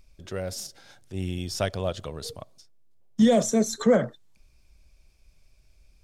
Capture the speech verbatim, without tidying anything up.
address the psychological response. Yes, that's correct.